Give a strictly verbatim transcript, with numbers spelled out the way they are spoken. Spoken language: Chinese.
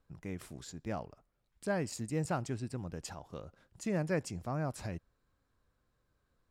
给腐蚀掉了。在时间上就是这么的巧合，竟然在警方要采